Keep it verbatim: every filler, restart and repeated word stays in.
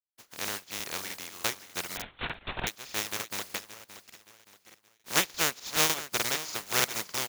energy L E D light that emits a white shade of magenta. Research shows that a mix of red and blue